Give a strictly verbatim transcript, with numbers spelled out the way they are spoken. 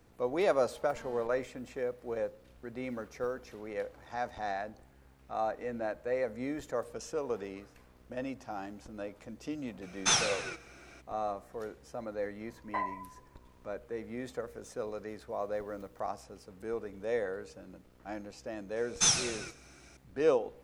But we have a special relationship with Redeemer Church, we have had, uh, in that they have used our facilities many times, and they continue to do so uh, for some of their youth meetings. But they've used our facilities while they were in the process of building theirs, and I understand theirs is built